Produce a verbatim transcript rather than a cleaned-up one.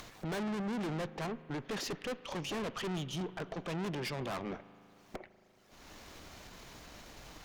Malmené le matin, le perceptote revient l'après-midi accompagné de gendarmes.